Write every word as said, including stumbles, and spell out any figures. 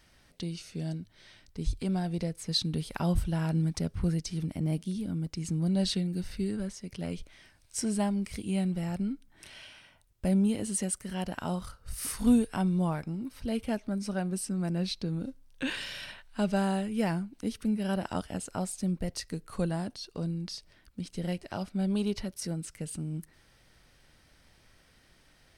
durchführen, dich immer wieder zwischendurch aufladen mit der positiven Energie und mit diesem wunderschönen Gefühl, was wir gleich zusammen kreieren werden. Bei mir ist es jetzt gerade auch früh am Morgen, vielleicht hört man es noch ein bisschen in meiner Stimme, aber ja, ich bin gerade auch erst aus dem Bett gekullert und mich direkt auf mein Meditationskissen